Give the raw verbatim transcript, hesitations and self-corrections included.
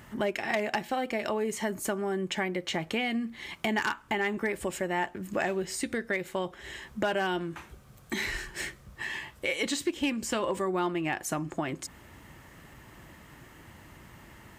Like, I, I felt like I always had someone trying to check in, and I, and I'm grateful for that. I was super grateful, but um, it just became so overwhelming at some point.